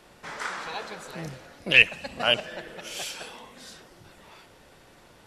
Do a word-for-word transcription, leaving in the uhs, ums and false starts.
Nee, nein.